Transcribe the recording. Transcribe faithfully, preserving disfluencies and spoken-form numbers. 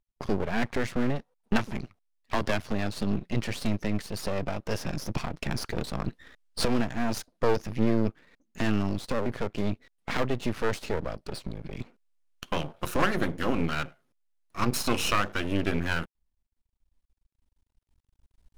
clue what actors were in it. Nothing. I'll definitely have some interesting things to say about this as the podcast goes on. So I'm going to ask both of you, and I'll start with Cookie. How did you first hear about this movie? Oh, before I even go in that, I'm still shocked that you didn't have